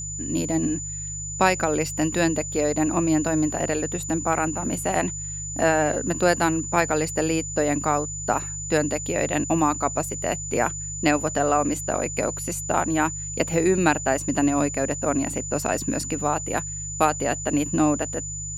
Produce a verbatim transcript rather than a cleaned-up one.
niiden paikallisten työntekijöiden omien toimintaedellytysten parantamiseen. Me tuetaan paikallisten liittojen kautta työntekijöiden omaa kapasiteettia neuvotella omista oikeuksistaan ja että he ymmärtäisivät, mitä ne oikeudet on ja sitten osaisivat myöskin vaatia, vaatia, että niitä noudatetaan.